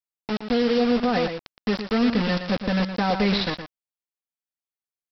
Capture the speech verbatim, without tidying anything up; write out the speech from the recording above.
Failure of life, his drunkenness had been a salvation.